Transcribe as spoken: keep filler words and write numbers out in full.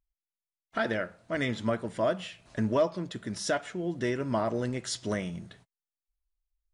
Hi there, my name is Michael Fudge, and welcome to Conceptual Data Modeling Explained.